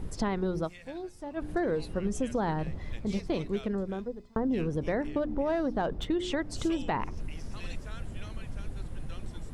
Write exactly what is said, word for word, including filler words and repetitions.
This time it was a full set of furs for Missus Ladd, and to think we can remember the time he was a barefoot boy without two shirts to his back.